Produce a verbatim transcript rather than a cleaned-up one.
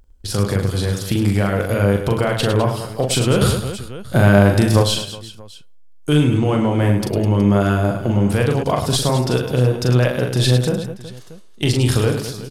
is er ook hebben gezegd, Vingegaard, uh, Pogacar lag op zijn rug. Uh, dit was een mooi moment om hem, uh, om hem verder op achterstand te, uh, te, le- te zetten. Is niet gelukt.